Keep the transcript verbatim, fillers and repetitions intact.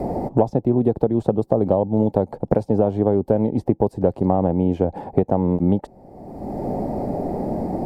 Vlastne tí ľudia, ktorí už sa dostali k albumu, tak presne zažívajú ten istý pocit, aký máme my, že je tam mix